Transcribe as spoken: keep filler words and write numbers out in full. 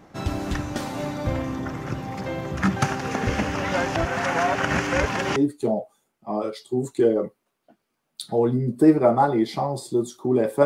Qui ont, euh, je trouve que ont limité vraiment les chances là, du cool F M.